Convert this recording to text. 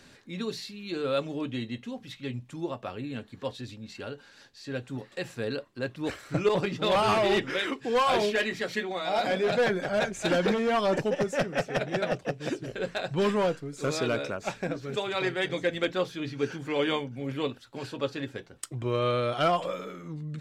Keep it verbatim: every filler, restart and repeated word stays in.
Il est aussi euh, amoureux des, des tours, puisqu'il a une tour à Paris hein, qui porte ses initiales. C'est la tour F L, la tour Florian. Waouh wow. ah, Je suis allé chercher loin. Hein. Ah, elle est belle, hein. C'est la meilleure intro possible. C'est la meilleure intro possible. Bonjour à tous. Ça, voilà. C'est la classe. Florian Lévesque, donc animateur sur Ici Poitou. Florian, bonjour. Comment se sont passées les fêtes? Bah, alors, euh,